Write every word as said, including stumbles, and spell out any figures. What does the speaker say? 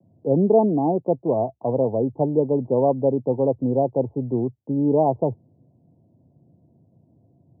Enron ನಾಯಕತ್ವ ಅವರ ವೈಫಲ್ಯಗಳ ಜವಾಬ್ದಾರಿ ತಗೊಳಕ್ ನಿರಾಕರಿಸಿದ್ದು ತೀರಾ ಅಸಹ್ಯ.